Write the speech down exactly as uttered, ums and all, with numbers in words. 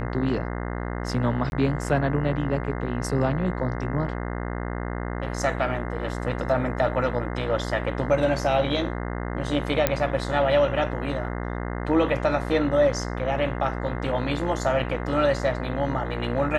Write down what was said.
tu vida, sino más bien sanar una herida que te hizo daño y continuar. Exactamente, yo estoy totalmente de acuerdo contigo. O sea, que tú perdones a alguien no significa que esa persona vaya a volver a tu vida. Tú lo que estás haciendo es quedar en paz contigo mismo, saber que tú no le deseas ningún mal ni ningún